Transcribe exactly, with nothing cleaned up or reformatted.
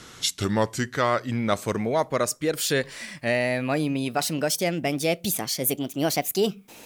Tematyka, inna formuła. Po raz pierwszy e, moim i waszym gościem będzie pisarz Zygmunt Miłoszewski.